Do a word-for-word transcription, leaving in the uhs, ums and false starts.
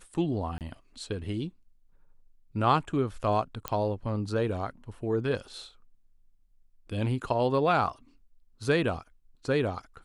fool I am," said he, "not to have thought to call upon Zadok before this." Then he called aloud, "Zadok, Zadok."